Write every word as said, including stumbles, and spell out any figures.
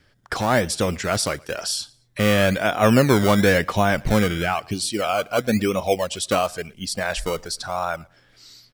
clients don't dress like this. And I remember one day a client pointed it out because, you know, I'd, I'd been doing a whole bunch of stuff in East Nashville at this time.